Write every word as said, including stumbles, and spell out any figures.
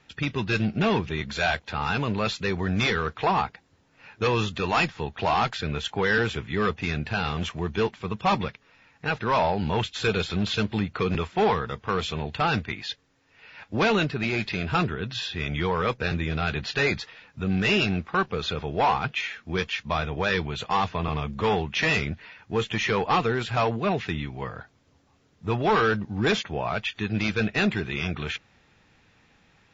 People didn't know the exact time unless they were near a clock. Those delightful clocks in the squares of European towns were built for the public. After all, most citizens simply couldn't afford a personal timepiece. Well into the eighteen hundreds, in Europe and the United States, the main purpose of a watch, which, by the way, was often on a gold chain, was to show others how wealthy you were. The word wristwatch didn't even enter the English